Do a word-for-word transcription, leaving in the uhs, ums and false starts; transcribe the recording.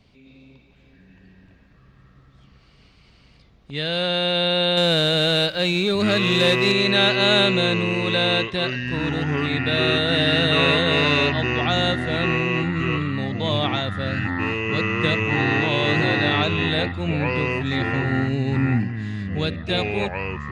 يا أيها الذين آمنوا لا تأكلوا الربا أضعافا مضاعفة واتقوا الله لعلكم تفلحون. واتقوا